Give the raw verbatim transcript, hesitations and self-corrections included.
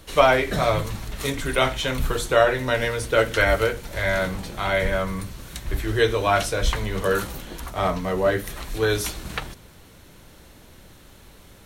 By um, introduction, for starting, my name is Doug Babbitt, and I am, if you heard the last session, you heard um, my wife, Liz,